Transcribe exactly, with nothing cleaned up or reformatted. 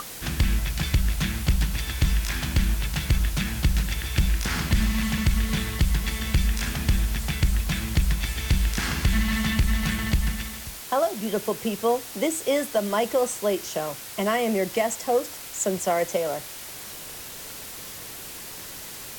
Hello, beautiful people. This is the Michael Slate Show, and I am your guest host, Sansara Taylor.